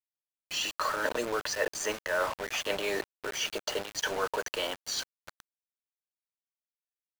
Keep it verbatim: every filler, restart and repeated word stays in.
She currently works at Zynga, where she, continue, where she continues to work with games.